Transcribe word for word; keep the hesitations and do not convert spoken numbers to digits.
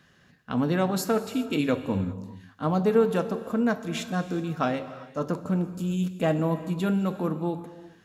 আমাদের অবস্থাও ঠিক এই রকম। আমাদেরও যতক্ষণ না তৃষ্ণা তৈরি হয় ততক্ষণ কি, কেন, কি জন্য করব,